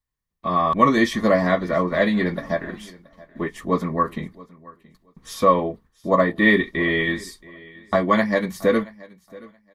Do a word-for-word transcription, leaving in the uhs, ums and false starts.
Uh, one of the issues that I have is I was adding it in the headers, which wasn't working. So what I did is I went ahead instead of